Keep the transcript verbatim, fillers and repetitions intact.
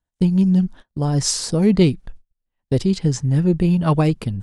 thing in them lies so deep that it has never been awakened